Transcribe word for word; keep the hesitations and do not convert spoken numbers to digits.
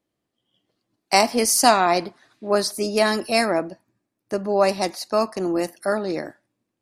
At his side was the young Arab the boy had spoken with earlier.